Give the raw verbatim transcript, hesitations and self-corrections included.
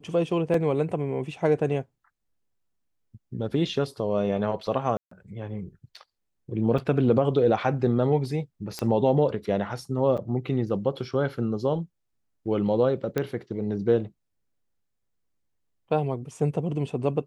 تشوف اي شغل تاني ولا انت م- مفيش حاجة تانية؟ مفيش يا اسطى، هو يعني هو بصراحه يعني المرتب اللي باخده الى حد ما مجزي، بس الموضوع مقرف يعني. حاسس ان هو ممكن يظبطه شويه في النظام والموضوع يبقى بيرفكت بالنسبه لي. فاهمك، بس انت برضو مش هتظبط